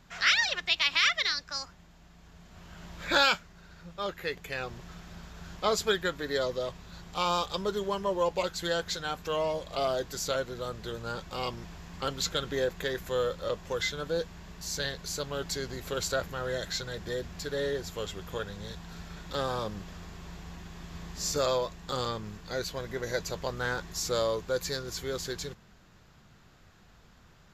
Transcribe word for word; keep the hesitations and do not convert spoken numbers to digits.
I don't even think I have an uncle. Ha! Okay, Kim. That was a pretty good video, though. Uh, I'm going to do one more Roblox reaction after all. Uh, I decided on doing that. Um, I'm just going to be A F K for a portion of it. Sa similar to the first half of my reaction I did today as far as recording it. Um, so, um, I just want to give a heads up on that. So, that's the end of this video. Stay tuned.